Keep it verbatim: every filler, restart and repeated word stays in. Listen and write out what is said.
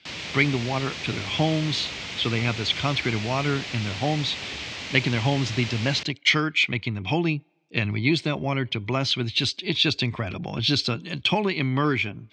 bring the water to their homes. So they have this consecrated water in their homes, making their homes the domestic church, making them holy. And we use that water to bless with. It's just, it's just incredible. It's just a, a totally immersion